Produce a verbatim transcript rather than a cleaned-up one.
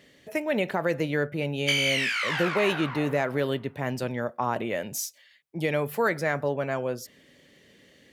I think when you cover the European Union, the way you do that really depends on your audience. You know, for example, when I was